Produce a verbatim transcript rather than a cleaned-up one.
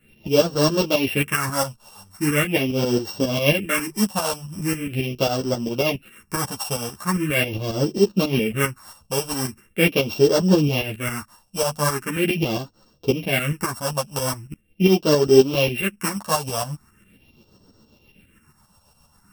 giá vé máy bay sẽ cao hơn. Vì thế mọi người sẽ đang ít hơn, nhưng hiện tại là mùa đông, tôi thực sự không đòi hỏi ít năng lượng hơn, bởi vì tôi cần sưởi ấm ngôi nhà và do tôi có mấy đứa nhỏ, thỉnh thoảng tôi phải bật đèn, nhu cầu điện này rất kém co giãn.